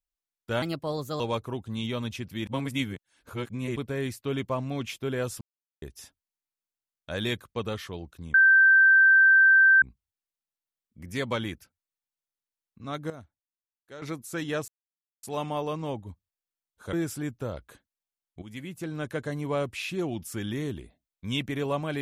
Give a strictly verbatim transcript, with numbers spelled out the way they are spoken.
Таня ползала вокруг нее на четвереньках, хохней, пытаясь то ли помочь, то ли осмотреть. Олег подошел к ним. «Где болит?» «Нога. Кажется, я сломала ногу». Если так, удивительно, как они вообще уцелели, не переломали